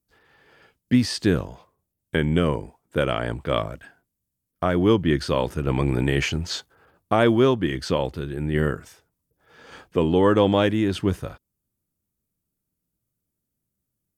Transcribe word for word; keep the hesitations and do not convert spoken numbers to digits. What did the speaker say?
Be still, and know that I am God. I will be exalted among the nations. I will be exalted in the earth. The Lord Almighty is with us.